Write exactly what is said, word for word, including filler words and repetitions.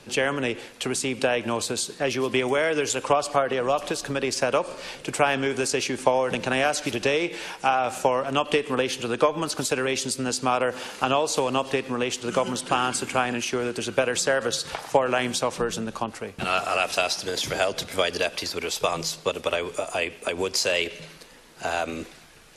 Germany to receive diagnosis. As you will be aware, there is a cross-party Oireachtas committee set up to try and move this issue forward. And can I ask you today uh, for an update in relation to the government's considerations in this matter, and also an update in relation to the government's plans to try and ensure that there is a better service for Lyme sufferers in the country? And I'll have to ask the Minister for Health to provide the deputies with a response, but, but I, I, I would say um,